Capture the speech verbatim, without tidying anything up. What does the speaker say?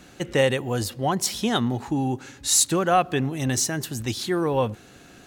That it was once him who stood up and, in a sense, was the hero of